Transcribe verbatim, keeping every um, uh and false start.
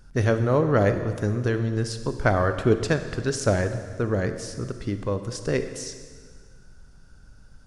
They have no right within their municipal power to attempt to decide the rights of the people of the states.